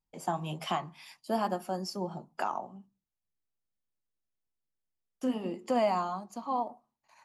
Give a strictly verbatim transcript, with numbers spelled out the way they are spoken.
上面看，就是他的分数很高。对对啊，之后。